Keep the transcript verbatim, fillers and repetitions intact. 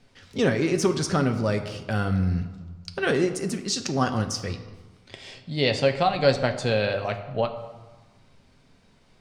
you know, it's all just kind of like, um, I don't know, it's, it's, it's just light on its feet. Yeah, so it kind of goes back to like what